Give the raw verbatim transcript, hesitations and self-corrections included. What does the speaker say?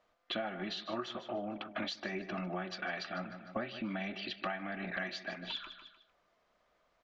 Jarvis also owned and stayed on Whites Island, where he made his primary residence.